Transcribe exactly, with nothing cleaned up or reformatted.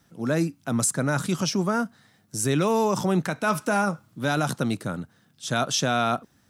אולי המסקנה הכי חשובה, זה לא, איך אומרים, כתבת והלכת מכאן. שה... שה...